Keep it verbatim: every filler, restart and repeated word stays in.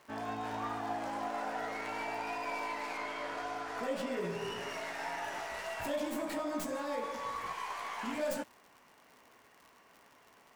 Thank you. Thank you for coming tonight. You guys are